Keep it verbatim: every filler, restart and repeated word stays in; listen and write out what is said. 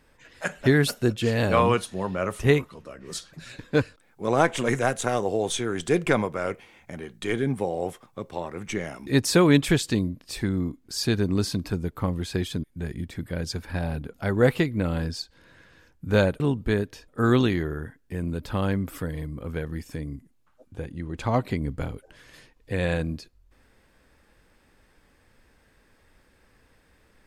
Here's the jam. No, it's more metaphorical, Take... Douglas. Well, actually, that's how the whole series did come about, and it did involve a pot of jam. It's so interesting to sit and listen to the conversation that you two guys have had. I recognize that a little bit earlier in the time frame of everything that you were talking about. And